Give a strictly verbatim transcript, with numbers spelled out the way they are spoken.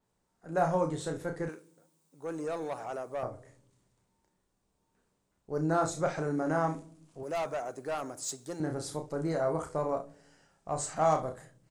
لا هوجس الفكر قل لي الله على بابك. والناس بحر المنام ولا بعد قامت سجل نفس في الطبيعة واختر أصحابك.